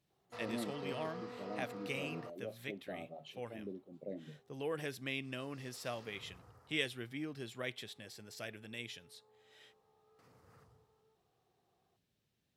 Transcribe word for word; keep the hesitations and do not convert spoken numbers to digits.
and his holy arm have gained the victory for him. The Lord has made known his salvation. He has revealed his righteousness in the sight of the nations.